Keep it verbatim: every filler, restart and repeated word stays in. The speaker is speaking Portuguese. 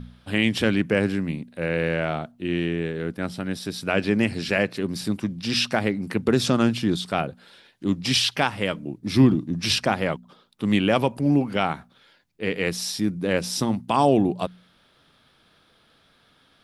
corrente ali perto de mim. É, e eu tenho essa necessidade energética, eu me sinto descarregado. Impressionante isso, cara. Eu descarrego, juro, eu descarrego. Tu me leva para um lugar, é, é, se, é São Paulo, a